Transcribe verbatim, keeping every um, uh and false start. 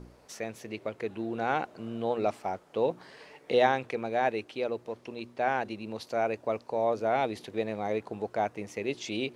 Senza di qualcheduna non l'ha fatto, e anche magari chi ha l'opportunità di dimostrare qualcosa, visto che viene magari convocato in Serie C,